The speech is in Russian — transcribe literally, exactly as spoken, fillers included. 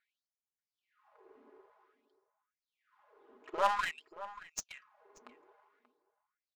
Ломай, ломайте.